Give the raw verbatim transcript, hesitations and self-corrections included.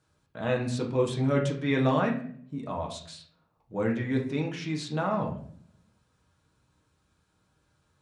And supposing her to be alive, he asks, where do you think she is now?